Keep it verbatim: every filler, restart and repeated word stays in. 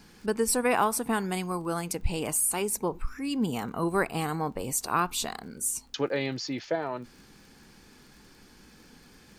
But the survey also found many were willing to pay a sizable premium over animal-based options. That's what A M C found.